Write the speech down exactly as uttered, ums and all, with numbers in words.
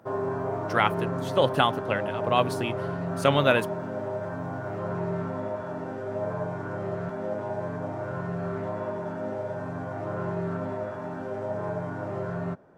drafted, still a talented player now, but obviously someone that is